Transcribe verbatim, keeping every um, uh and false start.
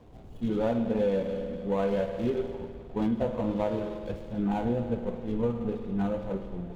ciudad de Guayaquil cuenta con varios escenarios deportivos destinados al fútbol.